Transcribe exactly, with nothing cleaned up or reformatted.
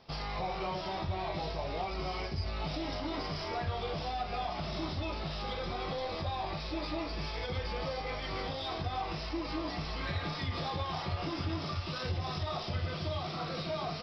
Come down from top of the one line. Push, push, right on the water. Push, push, to the water. Push, push, in the mission over the water. Push, push, to the empty power. Push, push, to the water. With the start, at the start.